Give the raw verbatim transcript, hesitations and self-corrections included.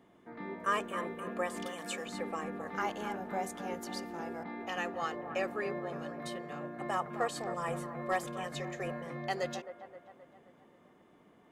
I am a breast cancer survivor. I am a breast cancer survivor. And I want every woman to know about personalized breast cancer treatment and the